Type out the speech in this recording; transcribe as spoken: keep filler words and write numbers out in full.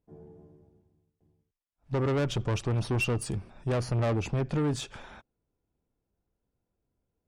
Dobro večer, poštovani slušalci. Ja sam Radoš Mitrović.